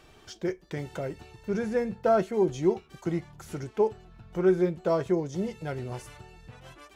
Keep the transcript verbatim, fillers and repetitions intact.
そして展開。プレゼンター表示をクリックするとプレゼンター表示になります。